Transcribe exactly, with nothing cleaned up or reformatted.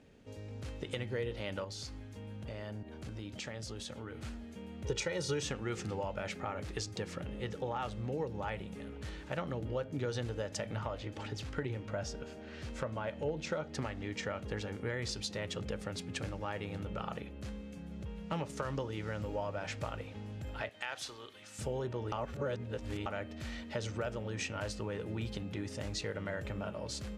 the integrated handles, and the translucent roof. The translucent roof in the Wabash product is different. It allows more lighting in. I don't know what goes into that technology, but it's pretty impressive. From my old truck to my new truck, there's a very substantial difference between the lighting and the body. I'm a firm believer in the Wabash body. I absolutely fully believe that the product has revolutionized the way that we can do things here at American Metals.